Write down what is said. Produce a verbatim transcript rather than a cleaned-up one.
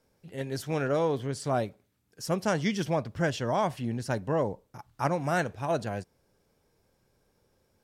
And it's one of those where it's like, sometimes you just want the pressure off you. And it's like, bro, I, I don't mind apologizing.